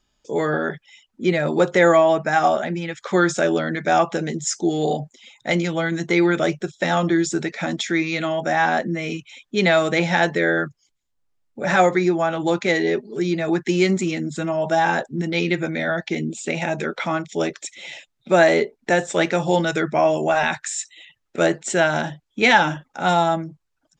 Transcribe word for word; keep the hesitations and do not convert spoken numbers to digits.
or, you know, what they're all about. I mean, of course, I learned about them in school, and you learn that they were like the founders of the country and all that. And they, you know, they had their, however you want to look at it, you know, with the Indians and all that, and the Native Americans, they had their conflict, but that's like a whole nother ball of wax. But uh, yeah, um,